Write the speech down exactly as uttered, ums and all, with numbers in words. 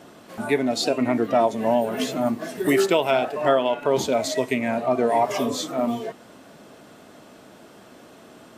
Given us seven hundred thousand dollars. Um, we've still had a parallel process looking at other options. Um,